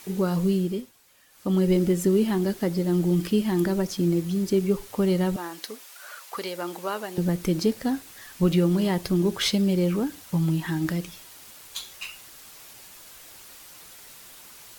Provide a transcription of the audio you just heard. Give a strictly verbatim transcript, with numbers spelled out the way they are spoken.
rwahwire omwebembezi w'ihanga akagira ngu nk'ihanga bakiine bingi ebyokukorera abantu kureeba ngu baba nibategeka buri omwe yatunga okushemererwa omu ihanga rye.